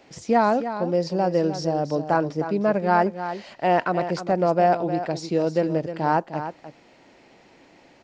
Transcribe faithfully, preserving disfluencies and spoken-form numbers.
social, com és la dels voltants de Pi Margall, amb aquesta nova ubicació del mercat.